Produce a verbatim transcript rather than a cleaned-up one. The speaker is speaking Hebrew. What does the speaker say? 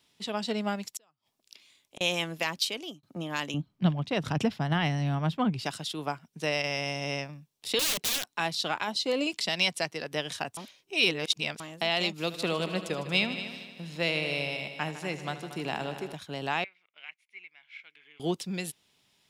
נשמה שלי מהמקצוע. ואת שלי, נראה לי. למרות שהתחלת לפניי, אני ממש מרגישה חשובה. זה... שירי הייתה ההשראה שלי כשאני יצאתי לדרך עצמה. היה לי בלוג של הורים לתאומים, ואז הזמנת אותי לעלות איתך ללייב, רצתי לי מהשגרירות מז...